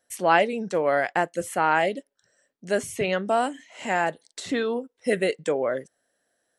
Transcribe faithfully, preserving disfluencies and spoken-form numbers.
sliding door at the side. The Samba had two pivot doors.